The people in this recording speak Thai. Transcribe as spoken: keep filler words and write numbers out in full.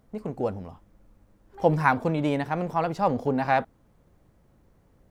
นี่คุณกวนผมเหรอผมถามคุณดีๆนะครับมันความรับผิดชอบของคุณนะครับ